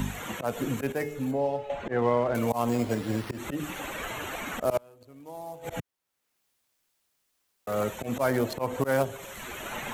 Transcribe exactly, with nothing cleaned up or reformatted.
that detects more error and warnings than G C C. Uh, the more uh, compile your software,